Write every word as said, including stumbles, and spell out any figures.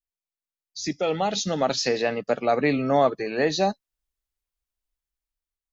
Si pel març no marceja ni per l'abril no abrileja.